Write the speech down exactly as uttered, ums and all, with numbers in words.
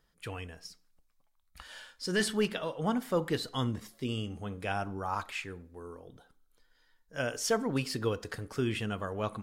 join us. So this week, I want to focus on the theme, when God rocks your world. Uh, several weeks ago at the conclusion of our Welcome